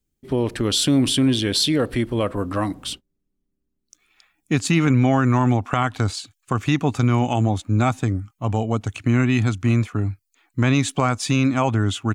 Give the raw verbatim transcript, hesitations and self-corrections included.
People to assume as soon as they see our people that we're drunks. It's even more normal practice for people to know almost nothing about what the community has been through. Many Splatine elders were